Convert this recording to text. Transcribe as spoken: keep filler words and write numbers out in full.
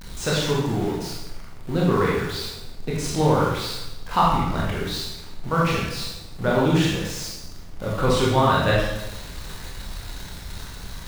Central ghouls, liberators, explorers, copy planters, merchants, revolutionists. Of Costaguana that